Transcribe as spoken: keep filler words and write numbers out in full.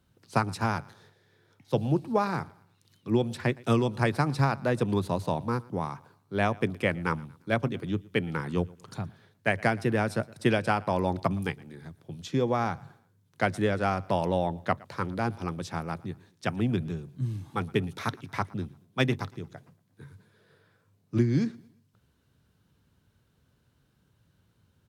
สร้างชาติสมมุติว่ารวมรวมไทยสร้างชาติได้จำนวนสสมากกว่าแล้วเป็นแกนนำและพลเอกประยุทธ์เป็นนายกแต่การเจรจาเจรจาต่อรองตำแหน่งเนี่ยครับผมเชื่อว่าการเจรจาต่อรองกับทางด้านพลังประชารัฐเนี่ยจะไม่เหมือนเดิมมันเป็นพรรคอีกพรรคหนึ่งไม่ได้พรรคเดียวกันหรือ